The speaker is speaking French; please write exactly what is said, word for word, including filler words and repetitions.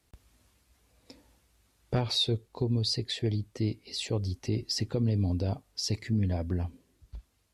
Parce qu'homosexualité et surdité, c'est comme les mandats, c'est cumulable.